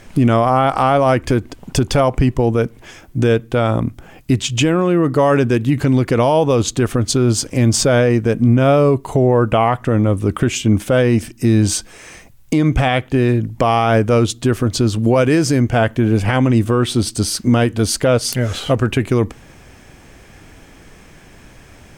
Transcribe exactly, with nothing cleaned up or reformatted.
You know, I, I like to to tell people that that um, it's generally regarded that you can look at all those differences and say that no core doctrine of the Christian faith is impacted by those differences. What is impacted is how many verses dis- might discuss yes. a particular